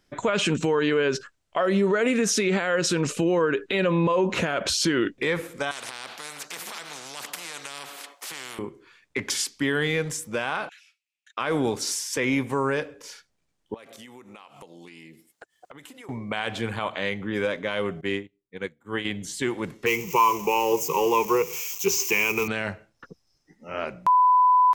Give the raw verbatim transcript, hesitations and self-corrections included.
question for you is, are you ready to see Harrison Ford in a mocap suit? If that happens, if I'm lucky enough to experience that, I will savor it like you would not believe. I mean, can you imagine how angry that guy would be in a green suit with ping pong balls all over it, just standing there? Uh,